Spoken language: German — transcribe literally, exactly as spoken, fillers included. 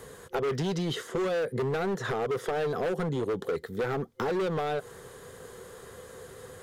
Aber die, die ich vorher genannt habe, fallen auch in die Rubrik. Wir haben alle mal